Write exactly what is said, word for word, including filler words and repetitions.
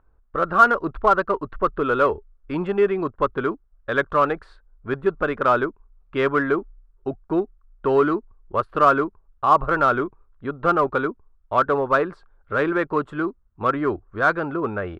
ప్రధాన ఉత్పాదక ఉత్పత్తులలో ఇంజనీరింగ్ ఉత్పత్తులు, ఎలక్ట్రానిక్స్, విద్యుత్ పరికరాలు, కేబుళ్లు, ఉక్కు, తోలు, వస్త్రాలు, ఆభరణాలు, యుద్ధ నౌకలు, ఆటోమొబైల్స్, రైల్వే కోచ్లు మరియు వ్యాగన్లు ఉన్నాయి.